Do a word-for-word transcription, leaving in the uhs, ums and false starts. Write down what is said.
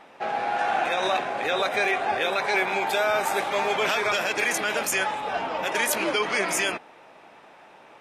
يلا يلا كريم يلا كريم ممتاز لكمه مباشره. هذا الريتم هذا مزيان، هذا الريتم نبداو به مزيان.